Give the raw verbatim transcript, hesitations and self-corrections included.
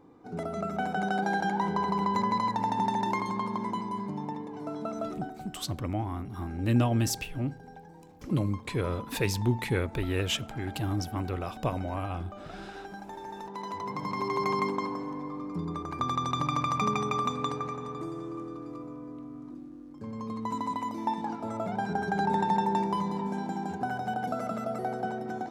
Tout simplement un, un énorme espion. Donc euh, Facebook euh, payait, je sais plus, quinze à vingt dollars par mois.